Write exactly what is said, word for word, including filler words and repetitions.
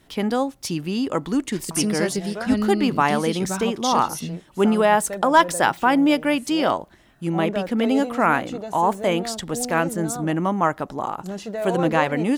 Kindle, T V, or Bluetooth speakers, you could be violating state law. When you ask, Alexa, find me a great deal, you might be committing a crime, all thanks to Wisconsin's minimum markup law. For the MacIver News